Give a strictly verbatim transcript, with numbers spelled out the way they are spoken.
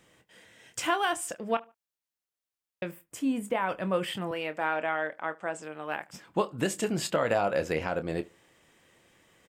Tell us what have teased out emotionally about our, our president-elect. Well, this didn't start out as a how to manipulate